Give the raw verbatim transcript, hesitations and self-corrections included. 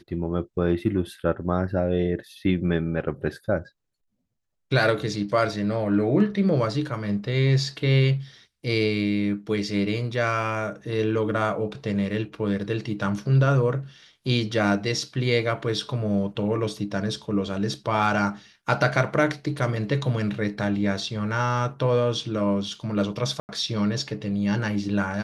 último, ¿me puedes ilustrar más a ver si me, me refrescas? Claro que sí, parce. No, lo último básicamente es que eh, pues Eren ya eh, logra obtener el poder del titán fundador y ya despliega pues como todos los titanes colosales para atacar prácticamente como en retaliación a todos los como las otras facciones que tenían aisladas